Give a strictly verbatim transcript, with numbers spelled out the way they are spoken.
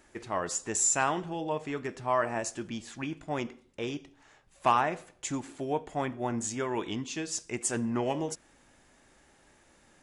guitars. The sound hole of your guitar has to be three point eight five to four point one zero inches. It's a normal